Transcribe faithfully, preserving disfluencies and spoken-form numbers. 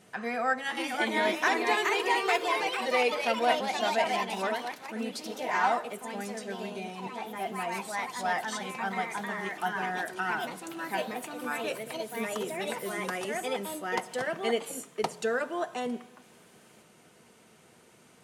I'm very organized, and you're like, I'm done making my plan. The day, crumble it and shove it in a drawer. When you take it out, it's going to regain that nice flat shape, unlike some of the other fragments on the market. You see, this is nice and flat, and it's it's durable and